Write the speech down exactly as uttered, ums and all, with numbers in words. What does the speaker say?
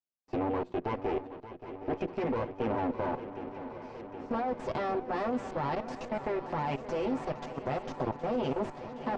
In almost a decade. Richard Kimber in Hong Kong. Floods and landslides triggered by days of torrential rains have